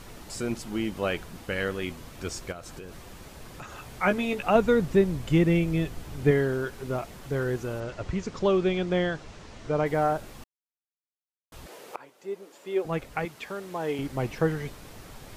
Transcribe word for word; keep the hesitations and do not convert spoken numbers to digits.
since we've like barely discussed it? I mean, other than getting there, the, there is a, a piece of clothing in there that I got. I didn't feel like I turned my, my treasure